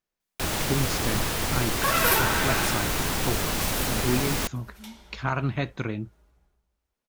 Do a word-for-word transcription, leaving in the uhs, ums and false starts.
Bwnsted, aic, athletau, bwlch, ddwyieithog, carnhedryn.